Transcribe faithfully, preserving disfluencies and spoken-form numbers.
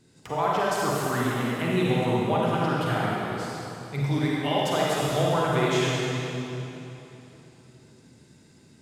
Projects for free in any of over one hundred categories, including all types of home renovation,